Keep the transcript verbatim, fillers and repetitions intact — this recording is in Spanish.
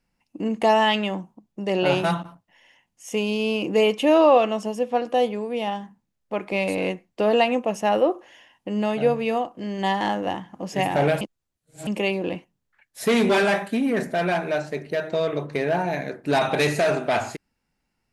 Mm, Cada año, de ley. Ajá. Sí, de hecho nos hace falta lluvia, porque todo el año pasado no Ah, llovió nada, o está sea, la... in- increíble. Sí, igual aquí está la, la sequía, todo lo que da, la presa es vacía.